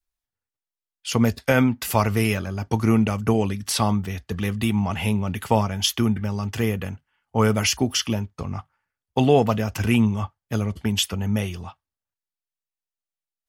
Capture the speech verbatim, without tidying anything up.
Som ett ömt farväl eller på grund av dåligt samvete blev dimman hängande kvar en stund mellan träden och över skogsgläntorna och lovade att ringa eller åtminstone mejla.